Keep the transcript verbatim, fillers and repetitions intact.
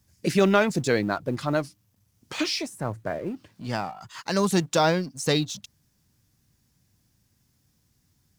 if you're known for doing that, then kind of push yourself, babe. Yeah. And also don't say to